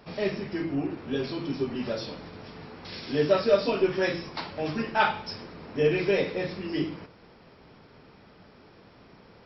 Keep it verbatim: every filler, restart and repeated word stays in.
ainsi que pour les autres obligations. Les associations de presse ont pris acte des regrets exprimés